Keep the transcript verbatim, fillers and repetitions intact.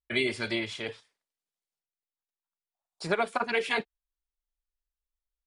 Viso, dici? Ci sono stato recentemente.